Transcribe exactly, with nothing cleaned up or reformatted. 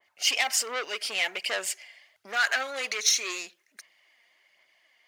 She absolutely can, because not only did she